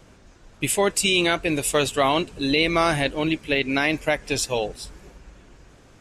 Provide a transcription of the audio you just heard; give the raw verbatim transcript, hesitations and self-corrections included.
Before teeing up in the first round, Lema had only played nine practice holes.